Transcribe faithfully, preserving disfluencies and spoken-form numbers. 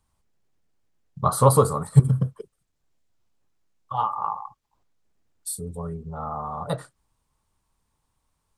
まあ、そりゃそうですよね。ああ、すごいなあ。え、